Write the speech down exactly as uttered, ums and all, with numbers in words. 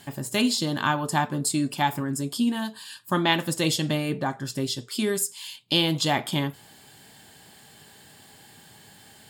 Manifestation, I will tap into Catherine Zenkina from Manifestation Babe, Doctor Stacia Pierce, and Jack Canfield